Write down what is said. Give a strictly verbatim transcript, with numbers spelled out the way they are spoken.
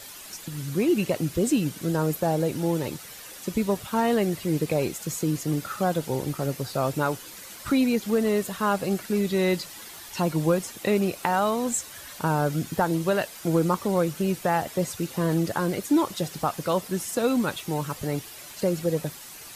really getting busy when I was there late morning. So people piling through the gates to see some incredible, incredible stars. Now, previous winners have included Tiger Woods, Ernie Els, um, Danny Willett, Rory McIlroy. He's there this weekend. And it's not just about the golf. There's so much more happening. Today's a bit of a